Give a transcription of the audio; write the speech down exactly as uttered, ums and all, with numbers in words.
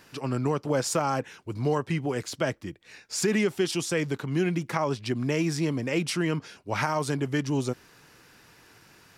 on the Northwest side with more people expected. City officials say the community college gymnasium and atrium will house individuals